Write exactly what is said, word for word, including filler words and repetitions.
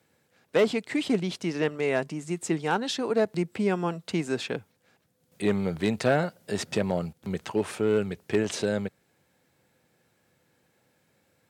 Welche Küche liegt dir denn mehr, die sizilianische oder die piemontesische? Im Winter ist Piemont mit Trüffel, mit Pilze. Mit